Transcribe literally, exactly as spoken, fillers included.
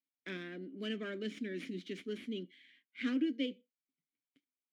um, one of our listeners who's just listening, how do they